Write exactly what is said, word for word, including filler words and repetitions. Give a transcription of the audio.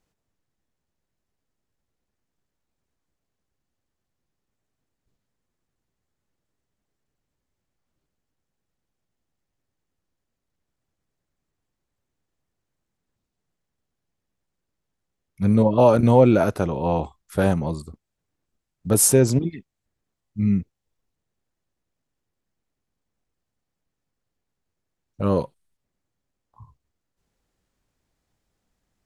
انه اه ان هو اللي قتله، اه فاهم قصده. بس يا زميلي. امم. اه.